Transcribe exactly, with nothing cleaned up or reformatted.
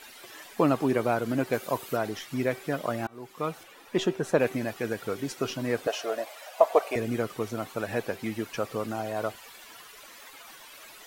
Holnap újra várom Önöket aktuális hírekkel, ajánlókkal, és hogyha szeretnének ezekről biztosan értesülni, akkor kérem iratkozzanak fel a Hetek YouTube csatornájára.